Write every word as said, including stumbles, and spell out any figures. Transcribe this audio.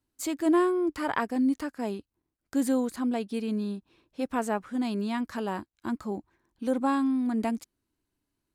मोनसे गोनांथार आगाननि थाखाय गोजौ सामलायगिरिनि हेफाजाब होनायनि आंखालआ आंखौ लोरबां मोनदां।